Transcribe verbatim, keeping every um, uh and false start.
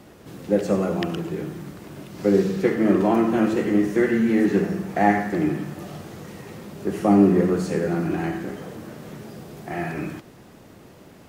That's all I wanted to do. But it took me a long time. It's taken me thirty years of acting to finally be able to say that I'm an actor. And